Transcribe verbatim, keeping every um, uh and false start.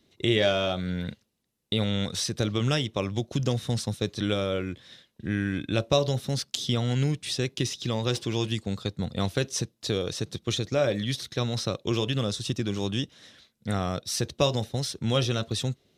Et, euh, et on, cet album-là, il parle beaucoup d'enfance, en fait. Le, le, la part d'enfance qui est en nous, tu sais, qu'est-ce qu'il en reste aujourd'hui concrètement. Et en fait, cette, cette pochette-là, elle illustre clairement ça. Aujourd'hui, dans la société d'aujourd'hui, euh, cette part d'enfance, moi, j'ai l'impression